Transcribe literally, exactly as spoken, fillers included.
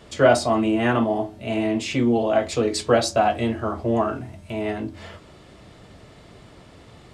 stress on the animal, and she will actually express that in her horn. And